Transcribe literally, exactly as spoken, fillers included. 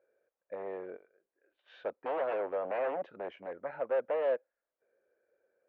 Øh, så det har jo været meget internationalt. Hvad har hvad hvad